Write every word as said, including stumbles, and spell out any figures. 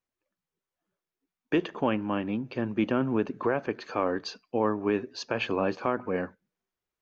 Bitcoin mining can be done with graphics cards or with specialized hardware.